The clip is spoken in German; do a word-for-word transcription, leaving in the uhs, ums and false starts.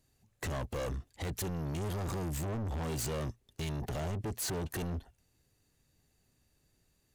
Körper hätten mehrere Wohnhäuser in drei Bezirken